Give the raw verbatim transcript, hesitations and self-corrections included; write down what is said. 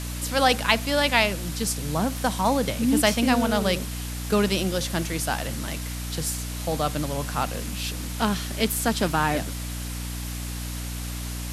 for like, I feel like I just love the holiday because I think I want to like go to the English countryside and like just hold up in a little cottage. Uh, it's such a vibe. Yeah.